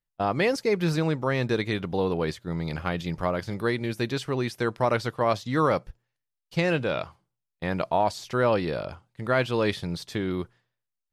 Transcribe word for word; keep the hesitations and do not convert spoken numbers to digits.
Uh, Manscaped is the only brand dedicated to below-the-waist grooming and hygiene products. And great news, they just released their products across Europe, Canada, and Australia. Congratulations to